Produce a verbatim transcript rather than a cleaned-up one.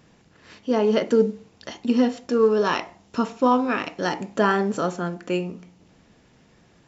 ya you had to you have to like perform right like dance or something